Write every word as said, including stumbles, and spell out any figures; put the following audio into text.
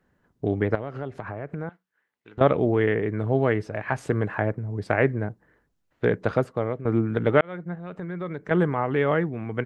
وبيتوغّل في حياتنا لدر وإن هو يس يحسّن من حياتنا ويساعدنا في اتخاذ قراراتنا ل لدرجة إن إحنا دلوقتي بنقدر نتكلّم مع الAI وما